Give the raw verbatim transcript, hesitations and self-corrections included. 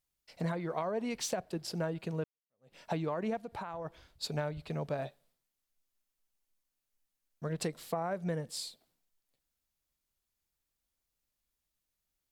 and how you're already accepted, so now you can live differently. How you already have the power, so now you can obey. We're going to take five minutes